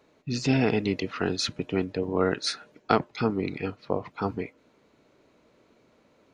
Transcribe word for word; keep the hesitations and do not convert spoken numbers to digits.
Is there any difference between the words upcoming and forthcoming?